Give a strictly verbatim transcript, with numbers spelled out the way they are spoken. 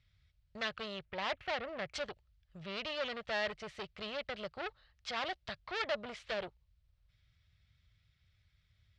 నాకు ఈ ప్లాట్ఫారం నచ్చదు. వీడియోలను తయారు చేసే క్రియేటర్లకు చాలా తక్కువ డబ్బులిస్తారు.